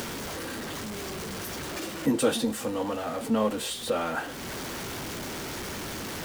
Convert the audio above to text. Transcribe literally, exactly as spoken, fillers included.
interesting phenomena I've noticed uh,